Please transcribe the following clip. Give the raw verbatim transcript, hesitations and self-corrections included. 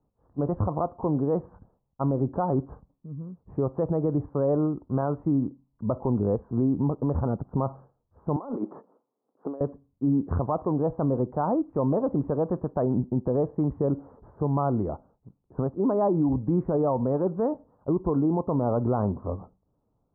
זאת אומרת, יש חברת קונגרס אמריקאית mm-hmm. שיוצאת נגד ישראל מאז שהיא בקונגרס, והיא מכנה את עצמה סומלית. זאת אומרת, היא חברת קונגרס אמריקאית שאומרת שהיא משרתת את האינטרסים של סומליה. זאת אומרת, אם היה יהודי שהיה אומר את זה, היו תולים אותו מהרגליים כבר.